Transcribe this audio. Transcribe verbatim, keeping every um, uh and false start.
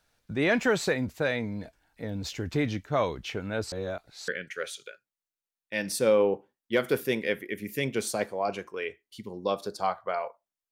The interesting thing in Strategic Coach, and this yes. you're interested in. And so you have to think, if, if you think just psychologically, people love to talk about